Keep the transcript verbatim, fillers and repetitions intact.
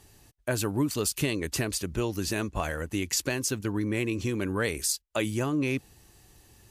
As a ruthless king attempts to build his empire at the expense of the remaining human race, a young ape